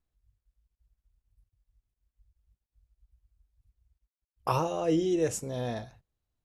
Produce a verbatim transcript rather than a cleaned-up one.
ああ、いいですね。